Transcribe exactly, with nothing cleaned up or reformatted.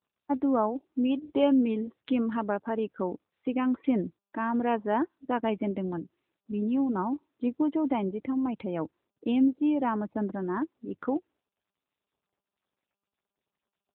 सादुआव मिड day meal scheme हाबाफारिखौ सिगांसिन कामराजआ जागायजेनदोंमोन। बिनि उनाव जिगुजौ दाइनजिथाम मायथाइयाव एम जि रामचन्द्रनआ बेखौ